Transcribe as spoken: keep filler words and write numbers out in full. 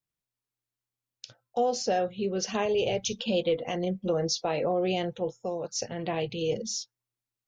Also, he was highly educated and influenced by Oriental thoughts and ideas.